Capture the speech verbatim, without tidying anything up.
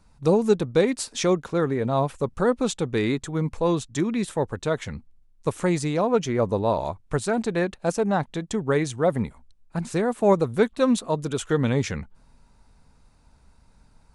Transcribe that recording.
Though the debates showed clearly enough the purpose to be to impose duties for protection, the phraseology of the law presented it as enacted to raise revenue, and therefore the victims of the discrimination